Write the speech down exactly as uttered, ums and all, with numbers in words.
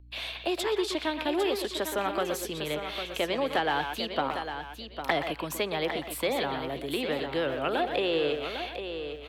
E Joy dice che anche a lui è successa una cosa simile, che è venuta la tipa eh, che consegna le pizze, la, la delivery girl, e, e